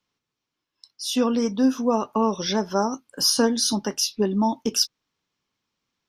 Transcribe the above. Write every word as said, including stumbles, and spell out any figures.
Sur les deux voies hors Java, seules sont actuellement exploitées.